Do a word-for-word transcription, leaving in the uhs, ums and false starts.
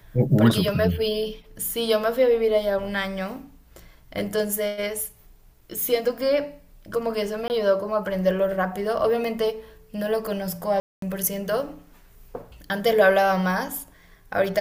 Uy, porque yo súper me bien. fui, sí, yo me fui a vivir allá un año, entonces siento que como que eso me ayudó como a aprenderlo rápido. Obviamente no lo conozco al cien por ciento, antes lo hablaba más, ahorita